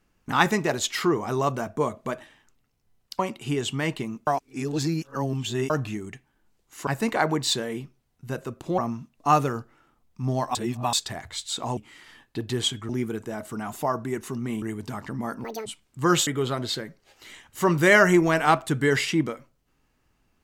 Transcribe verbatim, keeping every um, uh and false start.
Now, I think that is true. I love that book. But the point he is making, argued, for, I think I would say that the point from other more texts, I'll to disagree, leave it at that for now. Far be it from me to agree with Doctor Martin. Verse he goes on to say, from there he went up to Beersheba.